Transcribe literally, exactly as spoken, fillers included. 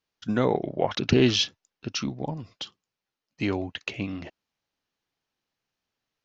know what it is that you want. The old king